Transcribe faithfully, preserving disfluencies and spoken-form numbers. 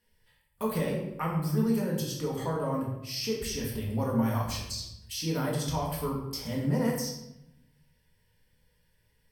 Okay, I'm really gonna just go hard on shape-shifting. What are my options? She and I just talked for ten minutes.